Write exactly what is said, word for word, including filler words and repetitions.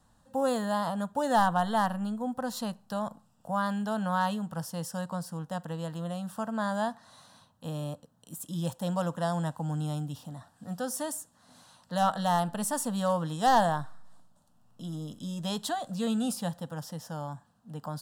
pueda, no pueda avalar ningún proyecto cuando no hay un proceso de consulta previa, libre e informada eh, y está involucrada una comunidad indígena. Entonces, la, la empresa se vio obligada y, y de hecho dio inicio a este proceso de consulta.